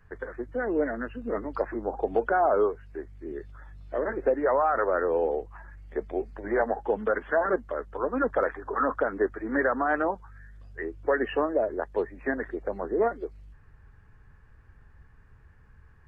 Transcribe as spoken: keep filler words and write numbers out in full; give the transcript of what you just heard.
extrafederal, bueno, nosotros nunca fuimos convocados. Este, la verdad que estaría bárbaro que pu pudiéramos conversar, pa por lo menos para que conozcan de primera mano eh, cuáles son la, las posiciones que estamos llevando.